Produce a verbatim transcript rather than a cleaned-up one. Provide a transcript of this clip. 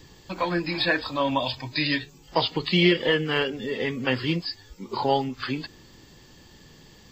Ook al in dienst heeft genomen als portier? Als portier en, uh, en mijn vriend, gewoon vriend.